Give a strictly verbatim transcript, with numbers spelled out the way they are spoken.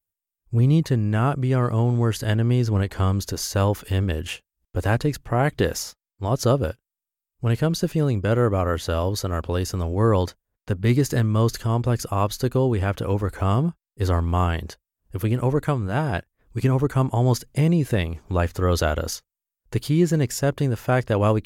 We need to not be our own worst enemies when it comes to self-image, but that takes practice, lots of it. When it comes to feeling better about ourselves and our place in the world, the biggest and most complex obstacle we have to overcome is our mind. If we can overcome that, we can overcome almost anything life throws at us. The key is in accepting the fact that while we